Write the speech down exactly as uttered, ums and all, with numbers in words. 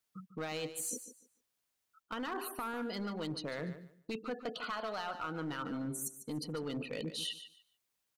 writes, on our farm in the winter, we put the cattle out on the mountains into the windridge.